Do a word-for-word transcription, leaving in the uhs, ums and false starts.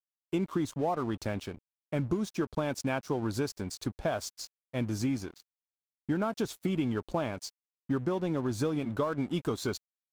increase water retention, and boost your plant's natural resistance to pests and diseases. You're not just feeding your plants, you're building a resilient garden ecosystem